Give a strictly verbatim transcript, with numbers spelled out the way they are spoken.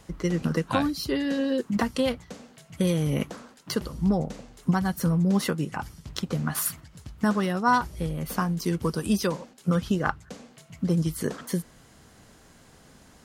てるので、はい、今週だけ、えー、ちょっともう真夏の猛暑日が来てます。名古屋は、えー、さんじゅうごど以上の日が連日続